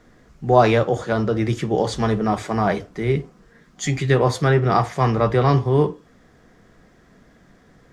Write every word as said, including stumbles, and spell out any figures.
Bu ayə oxuyanda dedi ki, bu Osman ibn Affana aiddir. Çünki deyir, Osman ibn Affan radiyallahu